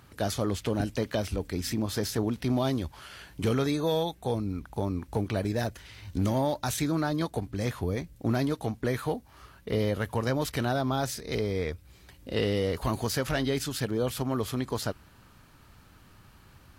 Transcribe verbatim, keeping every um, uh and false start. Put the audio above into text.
caso a los tonaltecas, lo que hicimos este último año. Yo lo digo con, con, con claridad. No, ha sido un año complejo, ¿eh? Un año complejo. Eh, recordemos que nada más eh, eh, Juan José Frangé y su servidor somos los únicos